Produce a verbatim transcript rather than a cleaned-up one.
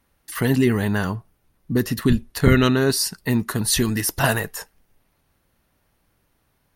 friendly right now, but it will turn on us and consume this planet.